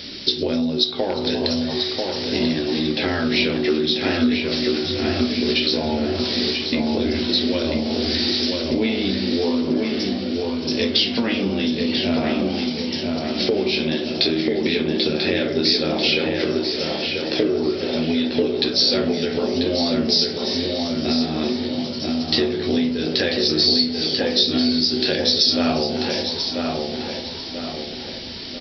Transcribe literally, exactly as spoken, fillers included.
as well as carpet, and the entire shelter is painted, which is all included as well. We were extremely, extremely uh, fortunate to be able to have this south shelter poured, and we had looked at several different ones. Uh, typically, the Texas, what's known as the Texas style.